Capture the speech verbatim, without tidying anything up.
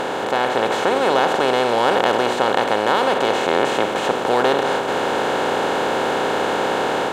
In fact, an extremely left-leaning one, at least on economic issues. She supported